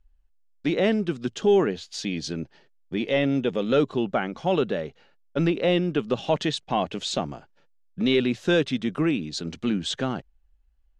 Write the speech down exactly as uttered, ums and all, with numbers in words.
The end of the tourist season, the end of a local bank holiday, and the end of the hottest part of summer, nearly thirty degrees and blue sky.